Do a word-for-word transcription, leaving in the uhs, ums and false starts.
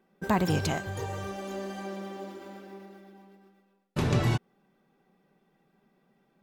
Parvete.